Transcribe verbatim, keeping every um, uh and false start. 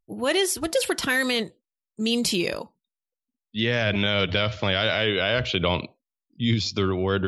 what is what does retirement mean to you? Yeah, no, definitely. I, I, I actually don't use the word